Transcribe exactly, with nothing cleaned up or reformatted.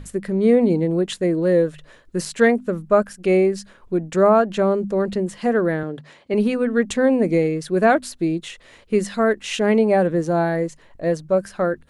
the communion in which they lived. The strength of Buck's gaze would draw John Thornton's head around, and he would return the gaze without speech, his heart shining out of his eyes as Buck's heart